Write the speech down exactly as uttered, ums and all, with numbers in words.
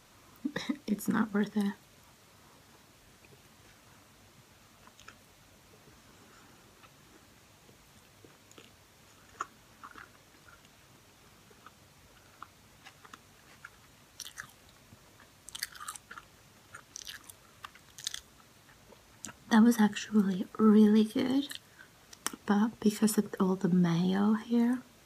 It's not worth it. That was actually really good, but because of all the mayo here,